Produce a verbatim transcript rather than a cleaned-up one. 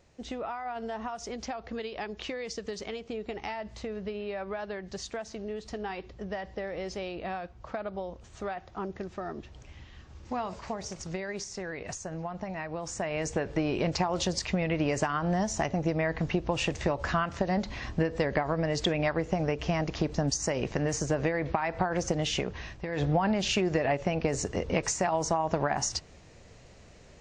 Since you are on the House Intel Committee, I'm curious if there's anything you can add to the uh, rather distressing news tonight that there is a uh, credible threat unconfirmed. Well, of course, it's very serious. And one thing I will say is that the intelligence community is on this. I think the American people should feel confident that their government is doing everything they can to keep them safe. And this is a very bipartisan issue. There is one issue that I think is excels all the rest.